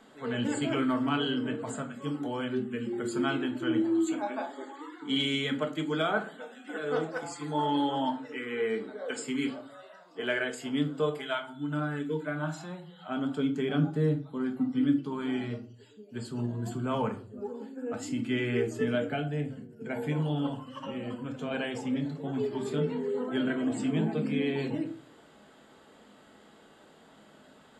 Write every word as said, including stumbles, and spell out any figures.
con el ciclo normal del pasar del tiempo del, del personal dentro de la institución. Y en particular, el día de hoy quisimos eh, recibir el agradecimiento que la comuna de Cochrane hace a nuestros integrantes por el cumplimiento de, de, su, de sus labores. Así que, señor alcalde, reafirmo eh, nuestro agradecimiento como institución y el reconocimiento que